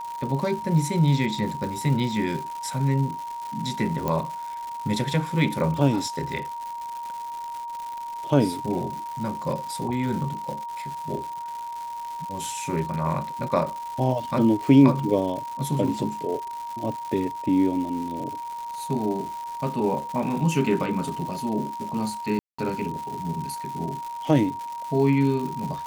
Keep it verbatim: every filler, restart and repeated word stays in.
僕が行ったにせんにじゅういちねんとかにせんにじゅうさんねん時点では、めちゃくちゃ古いトランプがはい、走ってて、はい。そう、なんかそういうのとか結構面白いかなって。なんか、ああ、そあ、の雰囲あ、気がやっあ、そうぱりちそうそうそう。ょっとあってっていうようなのを、そう、あとは、あ、ももしよければ今ちょっと画像を送らせていただければと思うんですけど、はい、こういうのが